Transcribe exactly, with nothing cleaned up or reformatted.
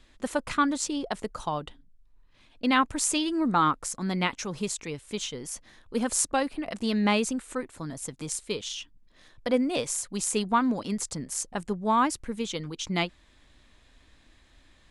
The fecundity of the cod. In our preceding remarks on the natural history of fishes, we have spoken of the amazing fruitfulness of this fish. But in this, we see one more instance of the wise provision which nature